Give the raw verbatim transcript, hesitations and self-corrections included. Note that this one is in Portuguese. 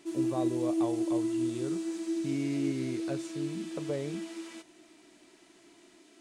um valor ao, ao dinheiro e assim também